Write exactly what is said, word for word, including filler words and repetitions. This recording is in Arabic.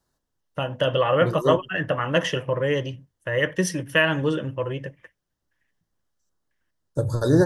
فانت بالعربيه الكهرباء بالظبط. لا، انت ما عندكش الحريه دي، فهي بتسلب فعلا جزء من حريتك. طب خلينا